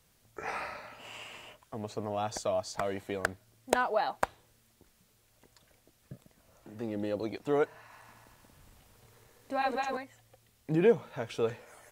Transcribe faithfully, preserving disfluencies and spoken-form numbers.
Almost on the last sauce. How are you feeling? Not well. You think you'll be able to get through it? Do I have a choice? You do, actually.